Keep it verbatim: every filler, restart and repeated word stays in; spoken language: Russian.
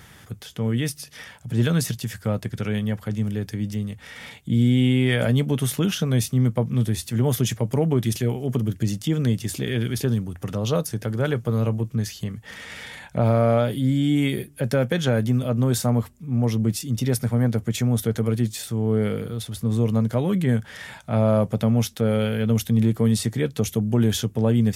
Вот, что есть определенные сертификаты, которые необходимы для этого ведения. И они будут услышаны, с ними, ну, то есть в любом случае попробуют, если опыт будет позитивный, эти исследования будут продолжаться и так далее по наработанной схеме. И это, опять же, один, одно из самых, может быть, интересных моментов, почему стоит обратить свой, собственно, взор на онкологию, потому что, я думаю, что ни для кого не секрет, то, что больше половины